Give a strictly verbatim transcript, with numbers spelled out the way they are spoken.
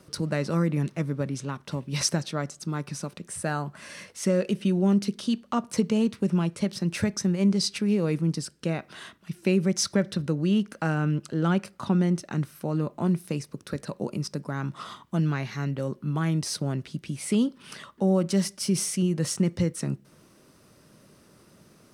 tool that is already on everybody's laptop. Yes, that's right. It's Microsoft Excel. So if you want to keep up to date with my tips and tricks in the industry, or even just get my favorite script of the week, um, like, comment, and follow on Facebook, Twitter, or Instagram on my handle, MindSwan P P C, or just to see the snippets and